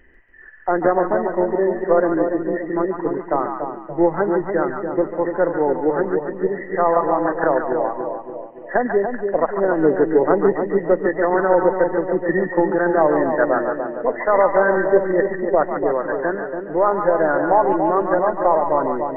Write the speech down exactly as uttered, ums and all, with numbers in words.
انجام‌پذیری کنگره چهار ملی اجتماعی کوردستان بۆ هەندێکیان دڵخۆشکەر بووە بۆ هەندێکی چاوەڕوان نەکراو بووە هەندێک ڕەحمیان لێدەچوو هەندێکی بە پێچەوانەوە بە سەرکەوتووترین کۆنگرە ناوێن دەبان وەک شارەزایانی دەستی یەکێکی باسی لێوە دەکەن بۆ ئەم جاریان ماڵی ئیمام جەناب تاڵەبانی